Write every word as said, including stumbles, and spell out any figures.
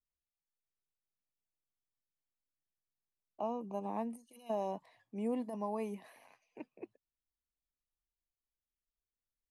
اه، ده انا عندي كده ميول دموية.